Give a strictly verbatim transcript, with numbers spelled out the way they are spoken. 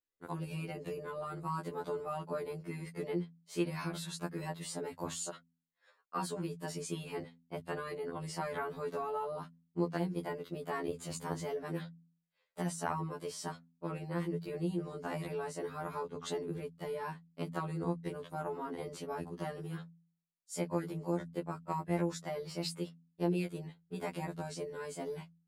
oli heidän rinnallaan vaatimaton valkoinen kyyhkynen sideharsosta kyhätyssä mekossa. Asu viittasi siihen, että nainen oli sairaanhoitoalalla, mutta en pitänyt mitään itsestään selvänä. Tässä ammatissa olin nähnyt jo niin monta erilaisen harhautuksen yrittäjää, että olin oppinut varomaan ensivaikutelmia. Sekoitin korttipakkaa perusteellisesti ja mietin, mitä kertoisin naiselle,